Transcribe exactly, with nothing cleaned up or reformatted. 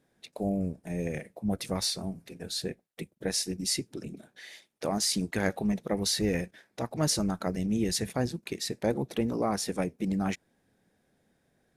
com, é, com motivação, entendeu? Você tem que precisar de disciplina. Então, assim, o que eu recomendo pra você é, tá começando na academia, você faz o quê? Você pega o treino lá, você vai pedir na